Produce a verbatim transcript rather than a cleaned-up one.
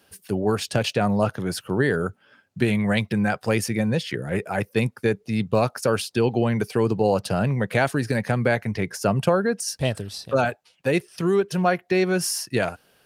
the worst touchdown luck of his career, being ranked in that place again this year. I, I think that the Bucs are still going to throw the ball a ton. McCaffrey's going to come back and take some targets. Panthers. Yeah. But they threw it to Mike Davis. Yeah.